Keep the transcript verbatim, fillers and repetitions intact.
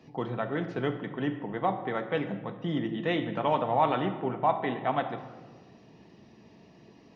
konkurssid aga üldse lõplikku lippu või vappi, vaid pelgalt motiivi, ideid, mida loodava valla lipul, vapil ja ametlikul